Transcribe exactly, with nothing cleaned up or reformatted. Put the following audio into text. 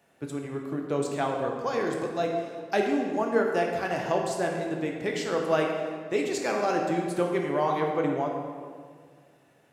when you recruit those caliber of players. But, like, I do wonder if that kind of helps them in the big picture of, like, they just got a lot of dudes. Don't get me wrong. Everybody wants